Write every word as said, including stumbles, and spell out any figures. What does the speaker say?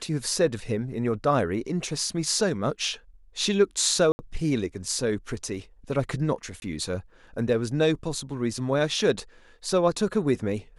you have said of him in your diary interests me so much." She looked so appealing and so pretty that I could not refuse her, and there was no possible reason why I should, so I took her with me,